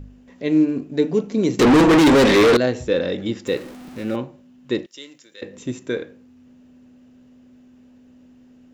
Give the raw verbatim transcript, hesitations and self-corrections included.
And the good thing is that nobody even realized that I give that, you know, that chain to that sister.